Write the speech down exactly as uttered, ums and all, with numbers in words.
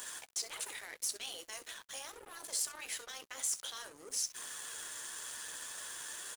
It never hurts me, though I am rather sorry for my best clothes.